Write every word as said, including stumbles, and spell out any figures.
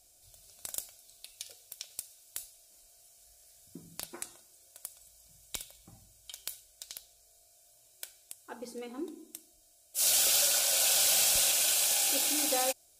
अब इसमें हम इसमें डाल